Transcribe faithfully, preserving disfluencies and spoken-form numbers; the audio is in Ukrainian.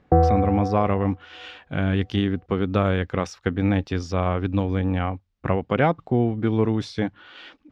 Олександром Азаровим, який відповідає якраз в кабінеті за відновлення правопорядку в Білорусі.